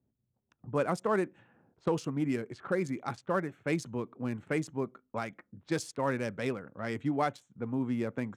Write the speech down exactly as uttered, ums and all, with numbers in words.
But I started social media, it's crazy. I started Facebook when Facebook, like, just started at Baylor, right? If you watched the movie, I think